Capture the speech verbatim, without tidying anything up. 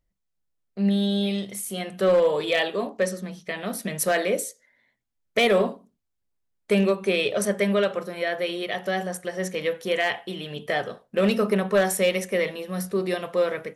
mil ciento y algo pesos mexicanos mensuales, pero tengo que, o sea, tengo la oportunidad de ir a todas las clases que yo quiera ilimitado. Lo único que no puedo hacer es que del mismo estudio no puedo repetir